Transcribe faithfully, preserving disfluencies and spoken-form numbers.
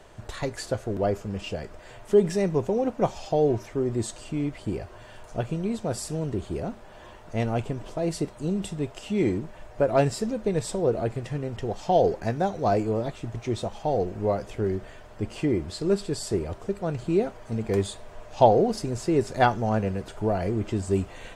take stuff away from the shape. For example, if I want to put a hole through this cube here, I can use my cylinder here and I can place it into the cube, but instead of it being a solid, I can turn it into a hole, and that way it will actually produce a hole right through the cube. So let's just see. I'll click on here and it goes hole, so you can see it's outlined and it's grey, which is the